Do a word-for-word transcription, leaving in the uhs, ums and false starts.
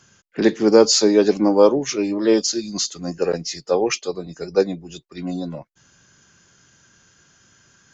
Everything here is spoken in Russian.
Ликвидация ядерного оружия является единственной гарантией того, что оно никогда не будет применено.